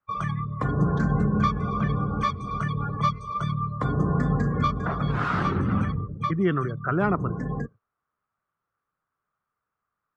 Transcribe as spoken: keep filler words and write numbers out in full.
இது என்னுடைய கல்யாண பரிசு.